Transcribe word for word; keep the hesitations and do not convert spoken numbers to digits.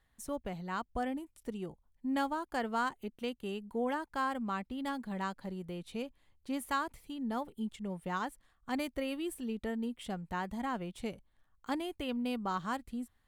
સો પહેલાં પરિણીત સ્ત્રીઓ નવા કરવા એટલે કે ગોળાકાર માટીના ઘડા ખરીદે છે જે સાતથી નવ ઇંચનો વ્યાસ અને ત્રેવીસ લિટરની ક્ષમતા ધરાવે છે અને તેમને બહારથી